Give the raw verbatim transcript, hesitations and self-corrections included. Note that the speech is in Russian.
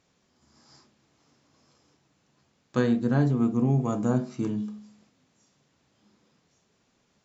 поиграть в игру вода фильм